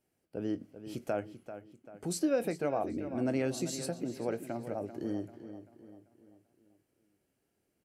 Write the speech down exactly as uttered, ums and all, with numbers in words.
Där vi, där vi hittar, hittar, hittar positiva effekter av Almi. Men när det gäller sysselsättning så var det framförallt i